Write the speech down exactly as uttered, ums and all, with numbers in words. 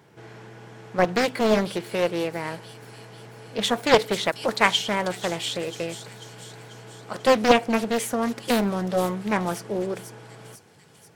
vagy béküljön ki férjével, és a férfi se bocsássa el a feleségét. A többieknek viszont én mondom, nem az Úr.